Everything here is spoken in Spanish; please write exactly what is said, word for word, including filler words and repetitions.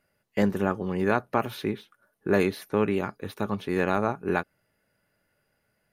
Entre la comunidad parsis, la historia está considerada la